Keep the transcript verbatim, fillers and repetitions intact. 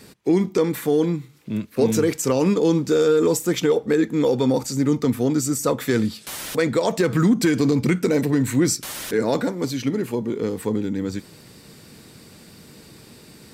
unterm Phone. Mhm. Fahrt rechts ran und äh, lasst euch schnell abmelken, aber macht es nicht unterm Phone, das ist saugefährlich. Mein Gott, der blutet und dann tritt dann einfach mit dem Fuß. Ja, kann man sich schlimmere Vorb- äh, Vorbilder nehmen.